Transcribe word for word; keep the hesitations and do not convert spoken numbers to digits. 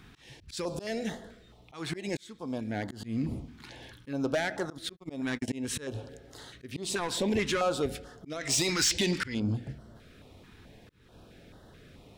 So then I was reading a Superman magazine, and in the back of the Superman magazine it said, if you sell so many jars of Noxzema skin cream,